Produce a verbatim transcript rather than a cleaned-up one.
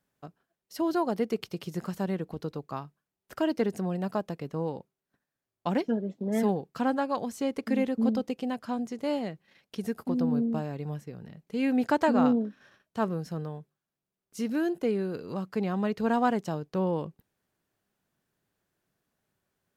症状が出てきて気づかされることとか、疲れてるつもりなかったけど、あれそうですね。そう体が教えてくれること的な感じで気づくこともいっぱいありますよね、っていう見方が、うん、多分その自分っていう枠にあんまりとらわれちゃうと